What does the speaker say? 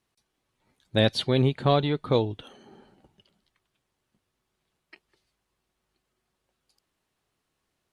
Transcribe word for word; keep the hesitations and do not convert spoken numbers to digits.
That's when he caught your cold.